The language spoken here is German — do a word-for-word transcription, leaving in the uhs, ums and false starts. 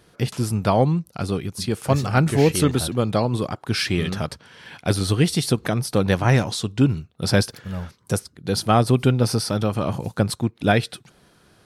echt diesen Daumen, also jetzt hier von Handwurzel bis hat. über den Daumen so abgeschält mhm. hat. Also so richtig so ganz doll. Und der war ja auch so dünn. Das heißt, genau. das, das war so dünn, dass es einfach auch, auch ganz gut leicht